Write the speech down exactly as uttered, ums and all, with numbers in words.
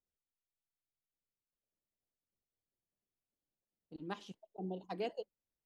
المحشي فعلا من الحاجات